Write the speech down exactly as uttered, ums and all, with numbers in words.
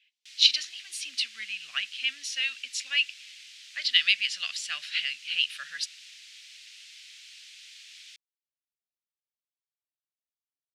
she doesn't even seem to really like him, so it's like, I don't know, maybe it's a lot of self-hate for her.